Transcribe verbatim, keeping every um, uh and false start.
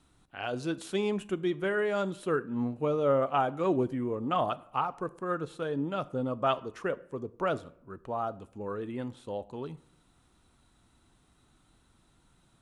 As it seems to be very uncertain whether I go with you or not, I prefer to say nothing about the trip for the present, replied the Floridian sulkily.